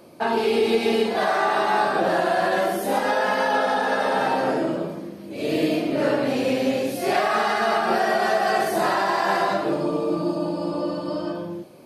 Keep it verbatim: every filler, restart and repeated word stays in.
Kita bersatu, Indonesia bersatu.